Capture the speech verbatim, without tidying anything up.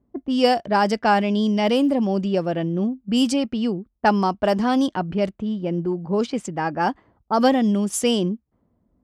ಭಾರತೀಯ ರಾಜಕಾರಣಿ ನರೇಂದ್ರ ಮೋದಿಯವರನ್ನು ಬಿಜೆಪಿಯು ತಮ್ಮ ಪ್ರಧಾನಿ ಅಭ್ಯರ್ಥಿ ಎಂದು ಘೋಷಿಸಿದಾಗ ಅವರನ್ನು ಸೇನ್